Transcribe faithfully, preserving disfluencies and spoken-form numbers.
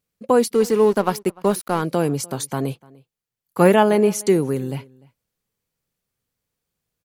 poistuisi luultavasti koskaan toimistostani, koiralleni Stewille.